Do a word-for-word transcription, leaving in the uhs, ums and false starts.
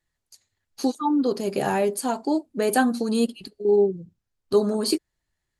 구성도 되게 알차고 매장 분위기도 너무